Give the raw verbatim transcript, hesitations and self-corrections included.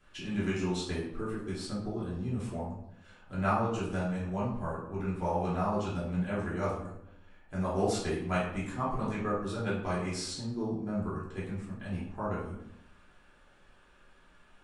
Each individual state perfectly simple and uniform, a knowledge of them in one part would involve a knowledge of them in every other, and the whole state might be competently represented by a single member taken from any part of it.